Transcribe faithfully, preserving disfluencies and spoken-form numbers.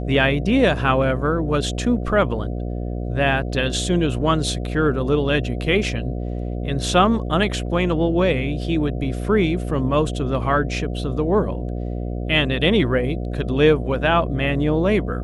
The idea, however, was too prevalent that as soon as one secured a little education, in some unexplainable way he would be free from most of the hardships of the world, and at any rate could live without manual labor.